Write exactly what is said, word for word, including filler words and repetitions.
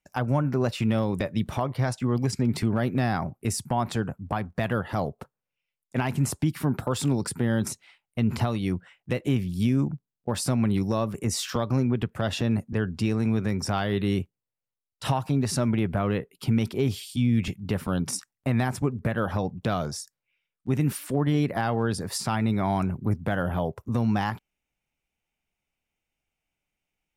I wanted to let you know that the podcast you are listening to right now is sponsored by BetterHelp. And I can speak from personal experience and tell you that if you or someone you love is struggling with depression, they're dealing with anxiety, talking to somebody about it can make a huge difference. And that's what BetterHelp does. Within forty-eight hours of signing on with BetterHelp, they'll match